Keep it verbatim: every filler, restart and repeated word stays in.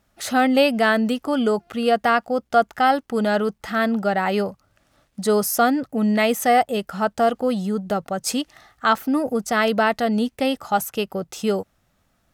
क्षणले गान्धीको लोकप्रियताको तत्काल पुनरुत्थान गरायो, जो सन् उन्नाइस सय एकहत्तरको युद्धपछि आफ्नो उचाइबाट निकै खस्केको थियो।